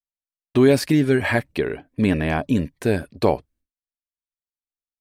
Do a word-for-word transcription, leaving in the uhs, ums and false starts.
Då jag skriver hacker menar jag inte dator.